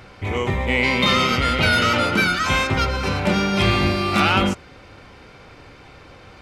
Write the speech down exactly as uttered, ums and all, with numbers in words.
Cocaine.